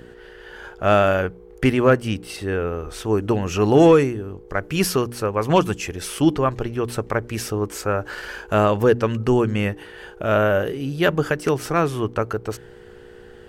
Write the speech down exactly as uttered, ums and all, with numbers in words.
переводить свой дом жилой, прописываться. Возможно, через суд вам придется прописываться в этом доме. Я бы хотел сразу так это